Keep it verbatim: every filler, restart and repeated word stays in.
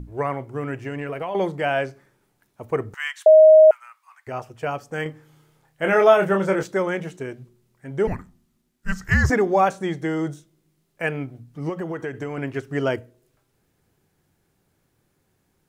Ronald Bruner Junior Like all those guys have put a big on the, on the Gospel Chops thing. And there are a lot of drummers that are still interested in doing it. It's easy to watch these dudes and look at what they're doing and just be like,